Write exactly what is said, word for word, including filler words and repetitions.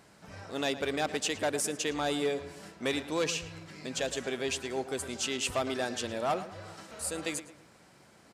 în a-i premia pe cei care sunt cei mai merituoși în ceea ce privește o căsnicie și familia în general. Sunt